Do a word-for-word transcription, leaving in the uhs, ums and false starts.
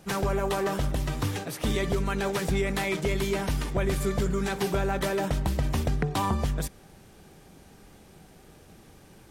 na wala wala. Nasikia Juma na wenzie Nigeria walisujudu na kugalagala. uh,